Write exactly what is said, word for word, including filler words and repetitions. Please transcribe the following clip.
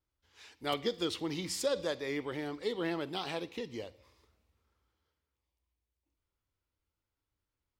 Now get this, when he said that to Abraham, Abraham had not had a kid yet.